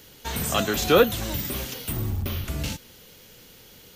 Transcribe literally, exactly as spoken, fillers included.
Understood?